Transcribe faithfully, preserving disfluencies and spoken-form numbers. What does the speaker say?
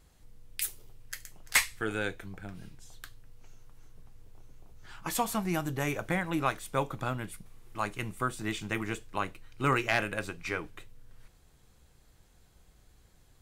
for the components. I saw something the other day. Apparently, like, spell components, like, in first edition, they were just, like, literally added as a joke.